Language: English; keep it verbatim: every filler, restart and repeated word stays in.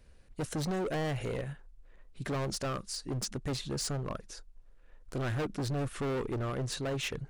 If there's no air here, he glanced out into the pitiless sunlight, then I hope there's no flaw in our insulation.